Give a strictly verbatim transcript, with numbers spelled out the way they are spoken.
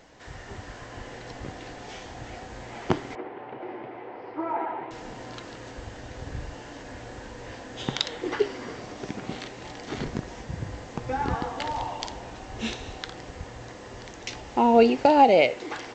Oh, you got it.